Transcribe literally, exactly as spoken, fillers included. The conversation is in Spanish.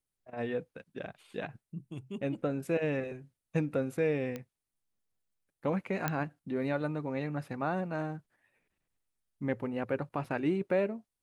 Ah, ya, está, ya, ya. Entonces, entonces, ¿cómo es que? Ajá, yo venía hablando con ella una semana, me ponía peros para salir, pero